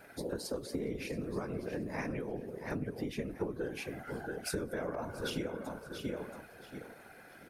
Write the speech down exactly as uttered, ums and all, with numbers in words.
Association runs an annual competition for the Silvera Shield.